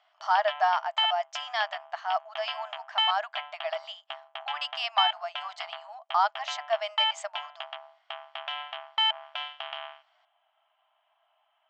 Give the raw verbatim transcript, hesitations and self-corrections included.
ಭಾರತ ಅಥವಾ ಚೀನಾದಂತಹ ಉದಯೋನ್ಮುಖ ಮಾರುಕಟ್ಟೆಗಳಲ್ಲಿ ಹೂಡಿಕೆ ಮಾಡುವ ಯೋಜನೆಯು ಆಕರ್ಷಕವೆಂದೆನಿಸಬಹುದು.